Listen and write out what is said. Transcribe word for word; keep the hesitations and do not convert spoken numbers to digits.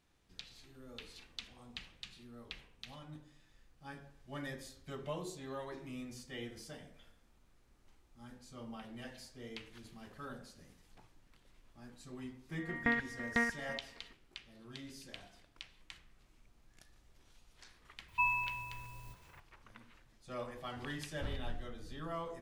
Zero, one, zero, one. Right? When it's they're both zero, it means stay the same. Right? So my next state is my current state. Right? So we think of these as set and reset. So if I'm resetting, I go to zero.